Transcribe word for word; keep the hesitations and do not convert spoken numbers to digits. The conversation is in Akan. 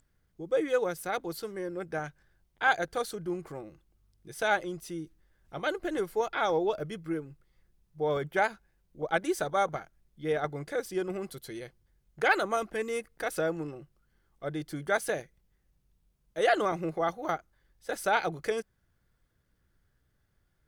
Wɔbɛwie wɔ saa bosome no da a ɛtɔ so dunkron. Ne saa nti, aman mpanyimfo a wɔwɔ Abibirem bɔɔ dwa wɔ Addis Ababa yɛɛ agonkɛse no ho ntotoyɛ. Ghana manpanyin kasa mu no, ɔde to dwa sɛ, ɛyɛ no ahohoahoa sɛ saa agonkɛse